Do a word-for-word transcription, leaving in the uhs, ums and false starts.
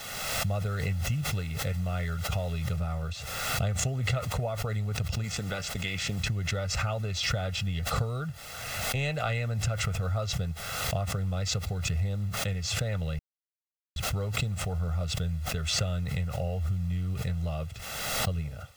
mother and deeply admired colleague of ours. I am fully co- cooperating with the police investigation to address how this tragedy occurred, and I am in touch with her husband, offering my support to him and his family. It's broken for her husband, their son, and all who knew and loved Helena.